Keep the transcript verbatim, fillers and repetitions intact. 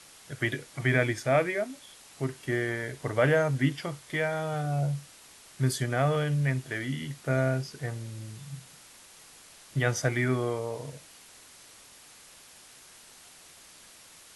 vir- viralizada, digamos, porque por varios dichos que ha mencionado en entrevistas, en, y han salido